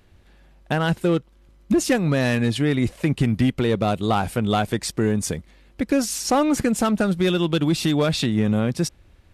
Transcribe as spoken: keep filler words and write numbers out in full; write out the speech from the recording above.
And I thought, this young man is really thinking deeply about life and life experiencing. Because songs can sometimes be a little bit wishy-washy, you know. Just